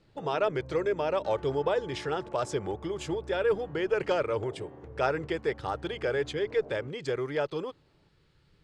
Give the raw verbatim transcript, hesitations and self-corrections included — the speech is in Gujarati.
મારા મિત્રોને મારા ઓટોમોબાઈલ નિષ્ણાત પાસે મોકલું છું ત્યારે હું બેદરકાર રહું છું, કારણ કે તે ખાતરી કરે છે કે તેમની જરૂરિયાતોનું